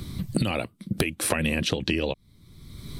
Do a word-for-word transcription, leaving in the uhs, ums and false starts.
not a big financial deal.